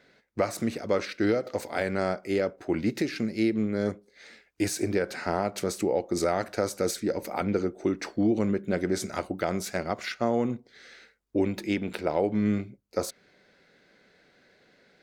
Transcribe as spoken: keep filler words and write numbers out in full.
Was mich aber stört auf einer eher politischen Ebene, ist in der Tat, was du auch gesagt hast, dass wir auf andere Kulturen mit einer gewissen Arroganz herabschauen und eben glauben, dass